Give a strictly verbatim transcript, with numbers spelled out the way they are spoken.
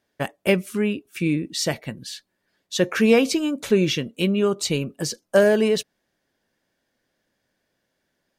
every few seconds. So creating inclusion in your team as early as